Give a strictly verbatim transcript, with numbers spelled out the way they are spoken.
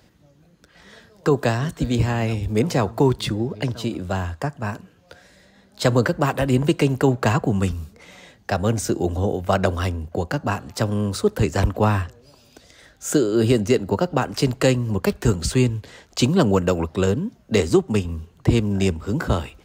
Câu cá ti vi hai mến chào cô chú, anh chị và các bạn. Chào mừng các bạn đã đến với kênh câu cá của mình. Cảm ơn sự ủng hộ và đồng hành của các bạn trong suốt thời gian qua. Sự hiện diện của các bạn trên kênh một cách thường xuyên chính là nguồn động lực lớn để giúp mình thêm niềm hứng khởi